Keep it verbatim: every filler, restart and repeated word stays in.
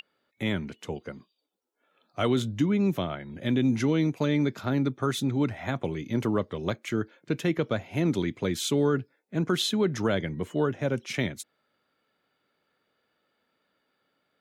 and Tolkien. I was doing fine and enjoying playing the kind of person who would happily interrupt a lecture to take up a handily placed sword and pursue a dragon before it had a chance.